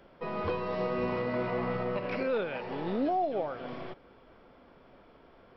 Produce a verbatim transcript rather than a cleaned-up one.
Good Lord!